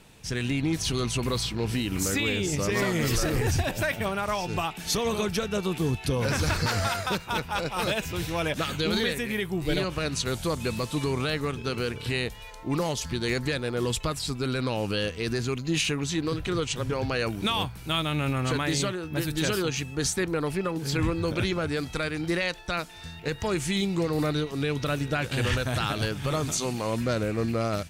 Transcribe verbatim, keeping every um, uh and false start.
essere l'inizio del suo prossimo film. Sì, questa, sì, no? sì, sì. Sai che è una roba. Sì. Solo che ho già dato tutto. Esatto. Adesso ci vuole no, un mese di recupero. Io penso che tu abbia battuto un record, perché un ospite che viene nello spazio delle nove ed esordisce così non credo ce l'abbiamo mai avuto. No, no, no, no, no, cioè, mai, di, solito, di, di solito ci bestemmiano fino a un secondo prima di entrare in diretta e poi fingono una neutralità che non è tale. Però insomma va bene, non ha...